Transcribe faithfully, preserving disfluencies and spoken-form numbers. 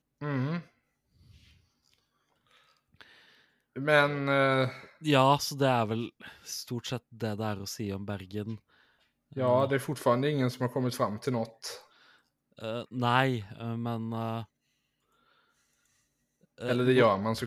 Mm. Men uh... ja, så det är väl stort sett det där att se om Bergen. Ja, det är fortfarande ingen som har kommit fram till något. Uh, nej, uh, men uh, eller det gör man så